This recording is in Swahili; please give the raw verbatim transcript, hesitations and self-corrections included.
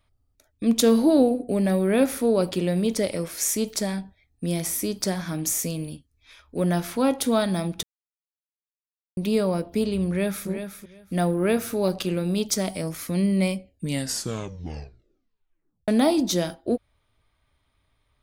Mto huu una urefu wa kilomita elfu sita mia sita hamsini. Unafuatwa na mto ndio wa pili mrefu na urefu wa kilomita elfu nne mia saba. Niger